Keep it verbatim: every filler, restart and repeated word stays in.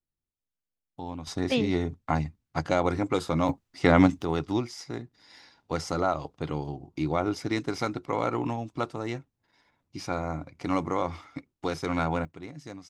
O no sé si Sí, es- ay, acá, por ejemplo, eso no. Generalmente o es dulce o es salado, pero igual sería interesante probar uno un plato de allá. Quizá que no lo he probado. Puede ser una buena experiencia, no sé.